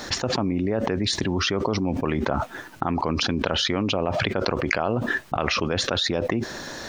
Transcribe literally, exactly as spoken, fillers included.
Aquesta família té distribució cosmopolita, amb concentracions a l'Àfrica tropical, al sud-est asiàtic